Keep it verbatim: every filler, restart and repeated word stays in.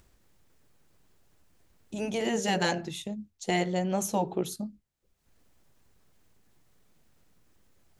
İngilizceden düşün. C L nasıl okursun?